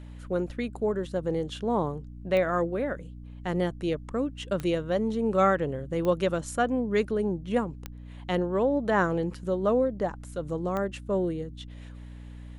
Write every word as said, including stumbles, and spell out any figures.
when three-quarters of an inch long, they are wary, and at the approach of the avenging gardener they will give a sudden wriggling jump and roll down into the lower depths of the large foliage,